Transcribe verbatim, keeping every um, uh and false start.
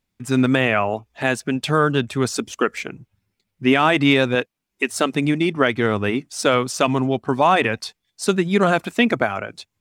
in the mail has been turned into a subscription. The idea that it's something you need regularly, so someone will provide it so that you don't have to think about it.